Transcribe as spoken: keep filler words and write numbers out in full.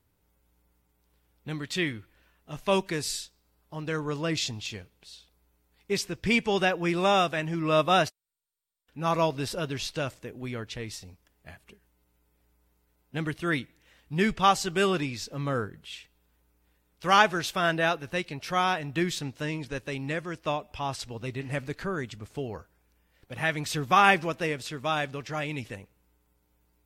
Number two, a focus on their relationships. It's the people that we love and who love us, not all this other stuff that we are chasing after. Number three, new possibilities emerge. Thrivers find out that they can try and do some things that they never thought possible. They didn't have the courage before. But having survived what they have survived, they'll try anything.